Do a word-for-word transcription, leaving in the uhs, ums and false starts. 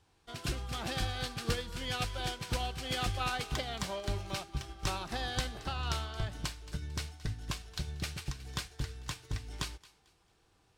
Took my hand, raised me up and brought me up. I can't hold my, my hand high.